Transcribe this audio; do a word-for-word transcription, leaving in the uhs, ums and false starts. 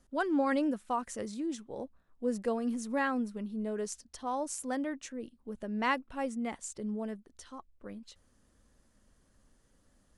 One morning the fox, as usual, was going his rounds when he noticed a tall, slender tree with a magpie's nest in one of the top branches.